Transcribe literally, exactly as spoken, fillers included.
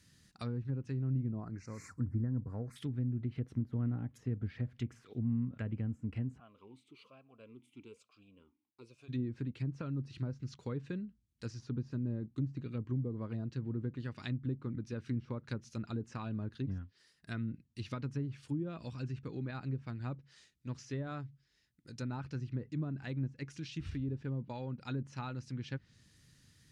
Aber habe ich mir tatsächlich noch nie genau angeschaut. Und wie lange brauchst du, wenn du dich jetzt mit so einer Aktie beschäftigst, um da die ganzen Kennzahlen rauszuschreiben, oder nutzt du das Screener? Also für die, für die Kennzahlen nutze ich meistens Koyfin. Das ist so ein bisschen eine günstigere Bloomberg-Variante, wo du wirklich auf einen Blick und mit sehr vielen Shortcuts dann alle Zahlen mal kriegst. Ja. Ähm, ich war tatsächlich früher, auch als ich bei O M R angefangen habe, noch sehr danach, dass ich mir immer ein eigenes Excel-Sheet für jede Firma baue und alle Zahlen aus dem Geschäft